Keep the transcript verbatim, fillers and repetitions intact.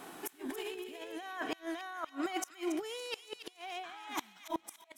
Your love, your love makes me weak, yeah.